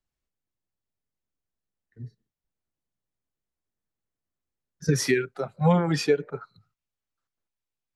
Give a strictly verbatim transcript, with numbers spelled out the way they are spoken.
Eso es cierto, muy, muy cierto.